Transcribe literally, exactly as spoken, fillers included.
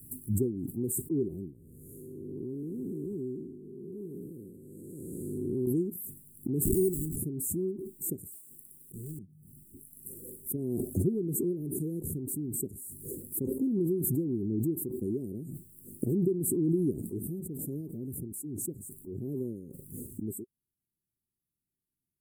جوي مسؤول عن مسؤول عن خمسين شخص، فهو مسؤول عن حياة خمسين شخص. فكل مضيف جوي موجود في الطيارة عنده مسؤولية يحافظ حياة على خمسين شخص، وهذا مسؤول